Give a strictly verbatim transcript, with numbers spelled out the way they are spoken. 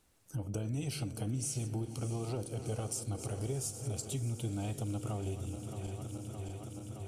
В дальнейшем комиссия будет продолжать опираться на прогресс, достигнутый на этом направлении.